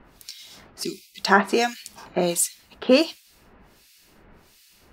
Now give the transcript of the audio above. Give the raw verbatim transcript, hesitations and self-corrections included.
So potassium is K.